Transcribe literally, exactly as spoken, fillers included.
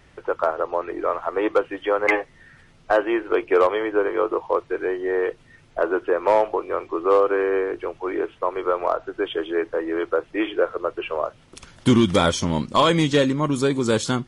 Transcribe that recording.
به قهرمان ایران همه بسیجیان عزیز و گرامی می‌داریم یاد و خاطره حضرت امام بنیانگذار جمهوری اسلامی و مؤسس شجره طیبه بسیج در خدمت شما هستم. درود بر شما. آقای میرجلی، ما روزهای گذشتم